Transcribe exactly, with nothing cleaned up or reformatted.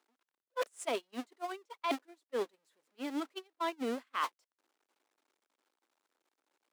What say you to going to Edgar's Buildings with me and looking at my new hat?